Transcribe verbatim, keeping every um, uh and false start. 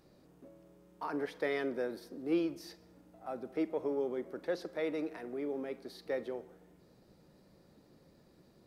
understand the needs of the people who will be participating, and we will make the schedule